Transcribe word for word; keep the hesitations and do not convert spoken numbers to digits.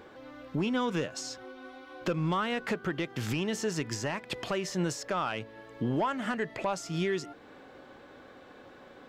We know this. The Maya could predict Venus's exact place in the sky one hundred plus years